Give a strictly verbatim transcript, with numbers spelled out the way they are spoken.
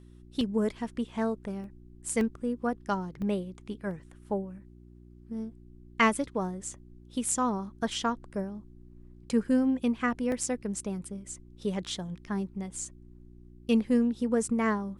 he would have beheld there simply what God made the earth for. As it was, he saw a shop girl, to whom in happier circumstances he had shown kindness, in whom he was now